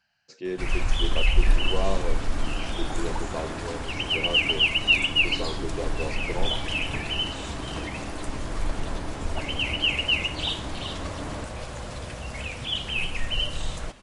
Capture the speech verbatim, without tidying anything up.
Le fait qu'il n'ait pas trop de pouvoir, il est un peu par lui-même, et cetera. Que c'est un côté un peu inspirant.